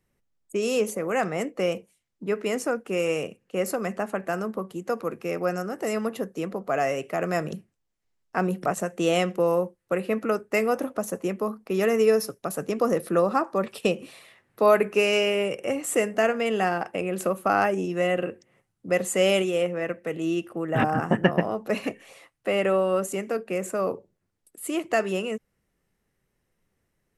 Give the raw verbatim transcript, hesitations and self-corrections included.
Sí, seguramente. Yo pienso que, que eso me está faltando un poquito porque, bueno, no he tenido mucho tiempo para dedicarme a mí, a mis pasatiempos. Por ejemplo, tengo otros pasatiempos que yo les digo esos pasatiempos de floja porque, porque es sentarme en la, en el sofá y ver, ver series, ver películas, ¿no? Pe- Pero siento que eso sí está bien